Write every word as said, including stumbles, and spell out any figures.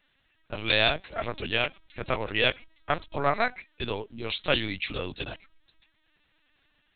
erleak, arratoiak, katagorriak, hartpolarrak edo jostailu itxura dutenak.